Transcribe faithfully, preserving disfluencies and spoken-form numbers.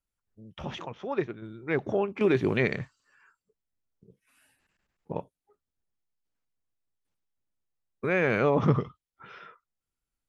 確かにそうですよね。昆虫ですよね。あねえ、